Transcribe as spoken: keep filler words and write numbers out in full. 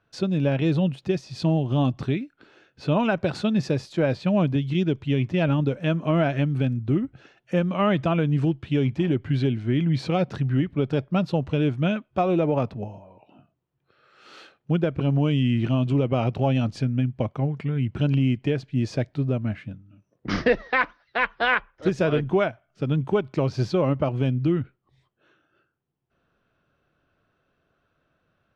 personne et la raison du test y sont rentrés. Selon la personne et sa situation, un degré de priorité allant de M un à M vingt-deux, M un étant le niveau de priorité le plus élevé, lui sera attribué pour le traitement de son prélèvement par le laboratoire. Moi, d'après moi, il est rendu au laboratoire, ils n'en tiennent même pas compte. Là. Ils prennent les tests et ils sacent tout dans la machine. Tu sais, ça donne quoi? Ça donne quoi de classer ça, un par vingt-deux?